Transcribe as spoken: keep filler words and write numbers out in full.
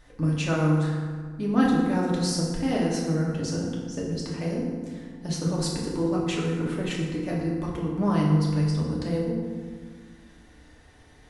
"My child, you might have gathered us some pears for our dessert," said Mister Hale, as the hospitable luxury of a freshly decanted bottle of wine was placed on the table.